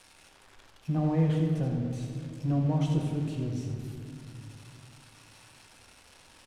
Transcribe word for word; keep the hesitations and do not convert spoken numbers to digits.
Não é irritante, não mostra fraqueza.